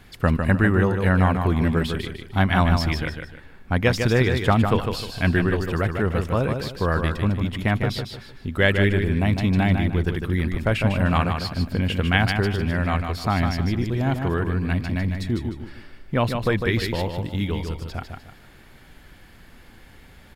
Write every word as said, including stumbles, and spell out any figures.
From Embry-Riddle Aeronautical University, I'm Alan Caesar. My guest today is John Phillips, Embry-Riddle's Director of Athletics for our Daytona Beach campus. He graduated in nineteen ninety with a degree in professional aeronautics and finished a master's in aeronautical science immediately afterward in nineteen ninety-two. He also played baseball for the Eagles at the time.